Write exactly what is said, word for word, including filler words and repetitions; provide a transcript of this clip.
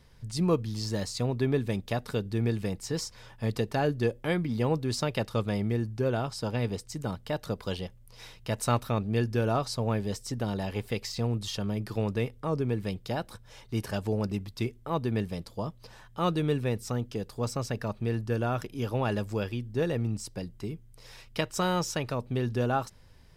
d'immobilisation deux mille vingt-quatre deux mille vingt-six. Un total de un million deux cent quatre-vingt mille dollars sera investi dans quatre projets. quatre cent trente mille dollars seront investis dans la réfection du chemin Grondin en deux mille vingt-quatre. Les travaux ont débuté en deux mille vingt-trois. En deux mille vingt-cinq, trois cent cinquante mille dollars iront à la voirie de la municipalité. quatre cent cinquante mille dollars